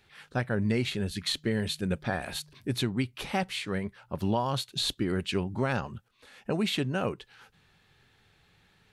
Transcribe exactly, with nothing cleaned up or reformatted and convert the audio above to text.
like our nation has experienced in the past. It's a recapturing of lost spiritual ground. And we should note,